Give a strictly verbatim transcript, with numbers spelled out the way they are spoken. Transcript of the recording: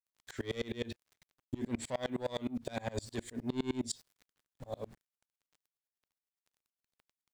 created. You can find one that has different needs. Uh,